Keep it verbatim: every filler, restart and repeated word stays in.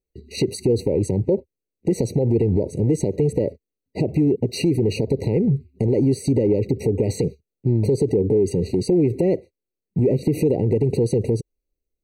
leadership skills, for example. These are small building blocks, and these are things that help you achieve in a shorter time and let you see that you're actually progressing mm. closer to your goal, essentially. So with that, you actually feel that I'm getting closer and closer.